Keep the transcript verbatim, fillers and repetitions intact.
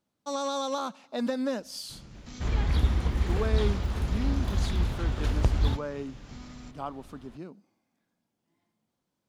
la, la, la, la, and then this. The way you receive forgiveness is the way God will forgive you.